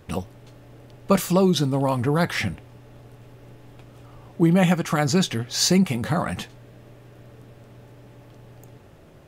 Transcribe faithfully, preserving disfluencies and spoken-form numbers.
but flows in the wrong direction. We may have a transistor sinking current.